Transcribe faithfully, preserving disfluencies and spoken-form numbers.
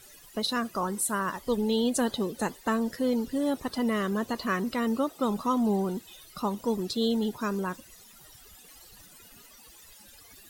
ประชากรศาสตร์กลุ่มนี้จะถูกจัดตั้งขึ้นเพื่อพัฒนามาตรฐานการรวบรวมข้อมูลของกลุ่มที่มีความหลาก